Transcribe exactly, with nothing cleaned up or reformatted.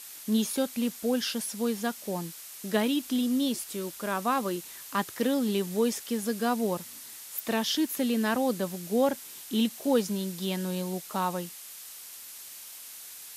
Несет ли Польша свой закон? Горит ли местью кровавой, открыл ли войски заговор? Страшится ли народов гор, иль козни Генуи лукавой?